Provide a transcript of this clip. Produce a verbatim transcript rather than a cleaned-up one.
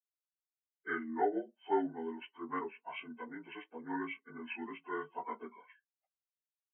El Lobo fue uno de los primeros asentamientos españoles en el sureste de Zacatecas.